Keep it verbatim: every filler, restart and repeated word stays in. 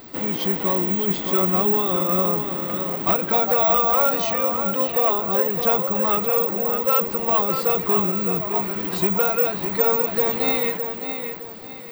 Kişi kalmış canavar, arkadaş yurduma alçakları uğratma sakın. Siber et gövdeni,